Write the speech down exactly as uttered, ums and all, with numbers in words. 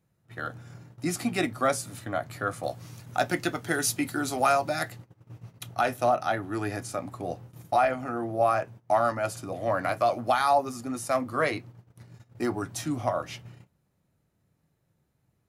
here. These can get aggressive if you're not careful. I picked up a pair of speakers a while back. I thought I really had something cool. five hundred watt R M S to the horn. I thought, wow, this is going to sound great. They were too harsh.